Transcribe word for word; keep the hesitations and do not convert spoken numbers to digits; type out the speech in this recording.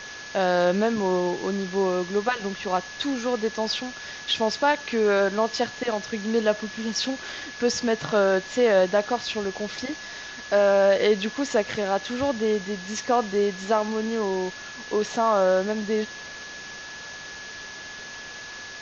euh, même au, au niveau euh, global, donc il y aura toujours des tensions. Je pense pas que euh, l'entièreté entre guillemets de la population peut se mettre euh, euh, d'accord sur le conflit, euh, et du coup ça créera toujours des, des discordes, des disharmonies au, au sein euh, même des